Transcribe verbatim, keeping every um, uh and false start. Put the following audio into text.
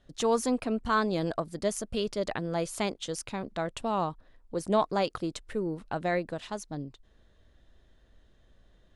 The chosen companion of the dissipated and licentious Count d'Artois was not likely to prove a very good husband.